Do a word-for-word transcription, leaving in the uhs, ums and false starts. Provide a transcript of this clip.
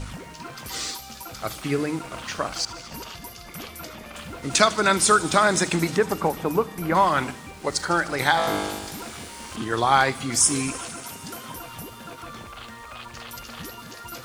A feeling of trust. In tough and uncertain times, it can be difficult to look beyond what's currently happening. In your life, you see